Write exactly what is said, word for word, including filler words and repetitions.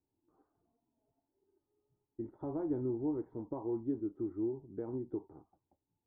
Il travaille à nouveau avec son parolier de toujours, Bernie Taupin.